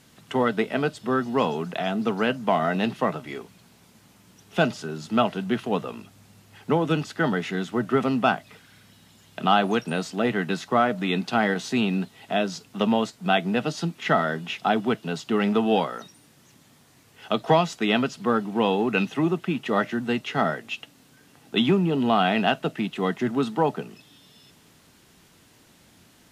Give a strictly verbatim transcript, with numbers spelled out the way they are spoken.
toward the Emmetsburg Road and the Red Barn in front of you. Fences melted before them. Northern skirmishers were driven back. An eyewitness later described the entire scene as the most magnificent charge I witnessed during the war. Across the Emmetsburg Road and through the peach orchard they charged. The Union line at the peach orchard was broken.